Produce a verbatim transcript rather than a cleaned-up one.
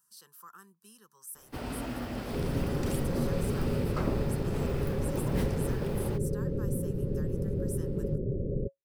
For unbeatable savings. Start by saving thirty-three percent with